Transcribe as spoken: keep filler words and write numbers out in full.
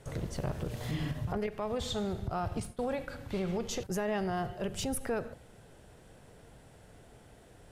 к литературе. Андрей Повышин – историк, переводчик. Заряна Рыбчинская